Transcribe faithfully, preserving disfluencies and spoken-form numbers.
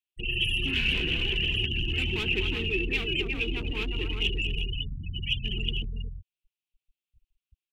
在滑雪上面要调一下滑雪。